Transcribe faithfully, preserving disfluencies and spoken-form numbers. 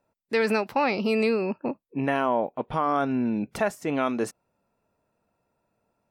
there was no point. He knew. Now, upon testing on this